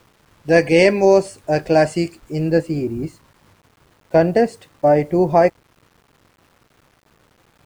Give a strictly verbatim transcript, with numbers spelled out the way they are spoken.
The game was a classic in the series, contested by two high